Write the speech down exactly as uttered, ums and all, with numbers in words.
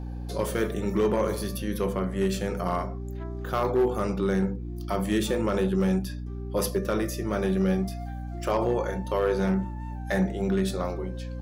offered in Global Institute of Aviation are cargo handling, aviation management, hospitality management, travel and tourism, and English language.